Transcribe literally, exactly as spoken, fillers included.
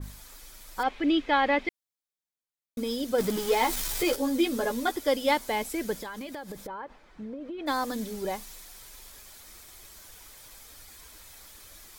अपनी कारा च नेईं बदली ऐ ते उं'दी मरम्मत करियै पैसे बचाने दा बचार मिगी नामंजूर ऐ।